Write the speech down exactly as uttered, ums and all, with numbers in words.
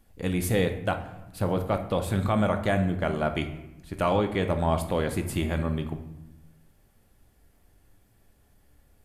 Eli se, että sä voit katsoa sen kamerakännykän läpi sitä oikeaa maastoa ja sitten siihen on niinku